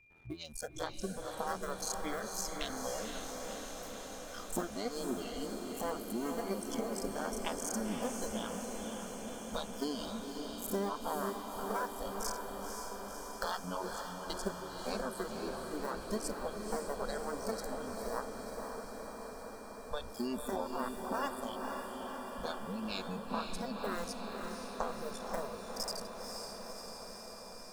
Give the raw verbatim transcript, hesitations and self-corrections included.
being subjected to the power of spirits and more. For this reason, for few that have chosen us and turned unto them, but then, for our profits, God knows it's better for you who are disciplined over whatever is disciplined for. But he for our profit, that we may be partakers of his holiness.